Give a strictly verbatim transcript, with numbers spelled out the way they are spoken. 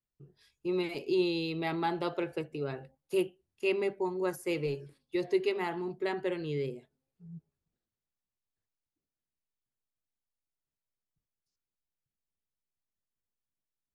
y me, y me han mandado para el festival. ¿Qué, qué me pongo a hacer? Ve? Yo estoy que me armo un plan, pero ni idea.